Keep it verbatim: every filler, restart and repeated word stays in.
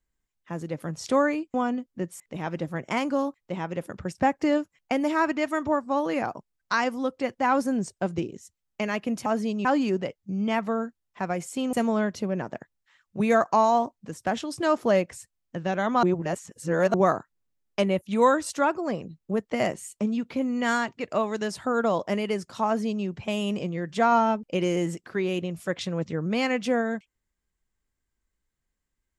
has a different story, one that's they have a different angle, they have a different perspective, and they have a different portfolio. I've looked at thousands of these, and I can tell you that never have I seen similar to another. We are all the special snowflakes that our mothers were. And if you're struggling with this and you cannot get over this hurdle and it is causing you pain in your job, it is creating friction with your manager,